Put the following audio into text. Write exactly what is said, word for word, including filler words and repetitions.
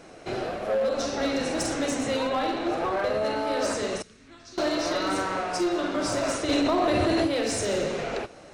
For Wiltshire Breeders, Mister and Missus A. White with Bob Bickley Hearsay. Congratulations to number sixteen, Bob Bickley Hearsay.